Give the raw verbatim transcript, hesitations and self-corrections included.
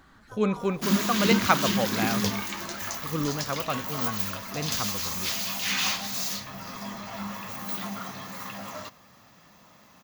คุณคุณคุณไม่ต้องมาเล่นคำกับผมแล้วคุณรู้ไหมครับว่าตอนนี้คุณกำลังเล่นคำกับผมอยู่